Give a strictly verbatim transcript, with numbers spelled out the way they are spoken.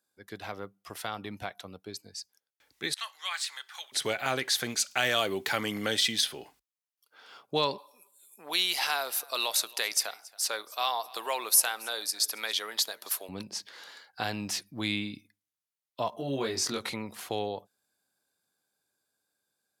that could have a profound impact on the business. But it's not writing reports where Alex thinks A I will come in most useful. Well, we have a lot of data. So our, the role of Sam Knows is to measure internet performance, and we are always looking for